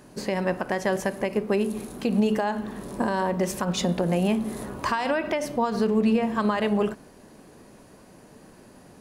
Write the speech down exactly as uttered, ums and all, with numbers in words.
उससे हमें पता चल सकता है कि कोई किडनी का डिसफंक्शन तो नहीं है। थायराइड टेस्ट बहुत ज़रूरी है हमारे मुल्क